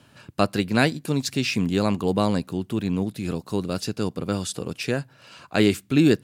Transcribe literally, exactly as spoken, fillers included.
Patrí k najikonickejším dielam globálnej kultúry nultých rokov dvadsiateho prvého storočia a jej vplyv je